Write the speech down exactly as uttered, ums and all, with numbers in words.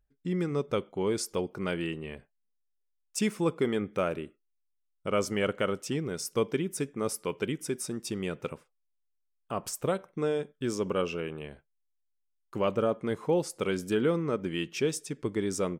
именно такое столкновение. Тифлокомментарий. Размер картины сто тридцать на сто тридцать сантиметров. Абстрактное изображение. Квадратный холст разделен на две части по горизонтали.